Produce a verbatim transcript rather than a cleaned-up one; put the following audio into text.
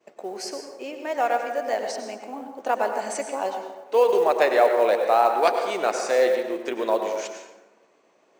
curso e melhora a vida delas também com o trabalho da reciclagem. Todo o material coletado aqui na sede do Tribunal de Justiça